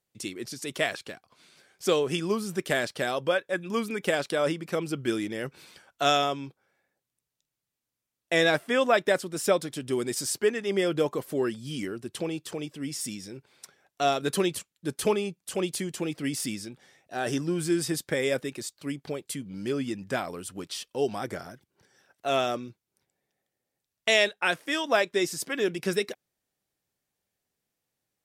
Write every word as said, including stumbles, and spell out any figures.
team. It's just a cash cow. So he loses the cash cow, but and losing the cash cow, he becomes a billionaire. Um, and I feel like that's what the Celtics are doing. They suspended Ime Udoka for a year, the twenty twenty-three season, uh, the twenty the twenty twenty-two twenty-three season. Uh, he loses his pay. I think it's three point two million dollars, which, oh my God. Um, and I feel like they suspended him because they